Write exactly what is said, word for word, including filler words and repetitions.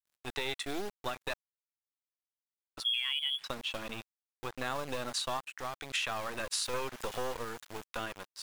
The day two, like that, sunshiny, with now and then a soft dropping shower that sowed the whole earth with diamonds.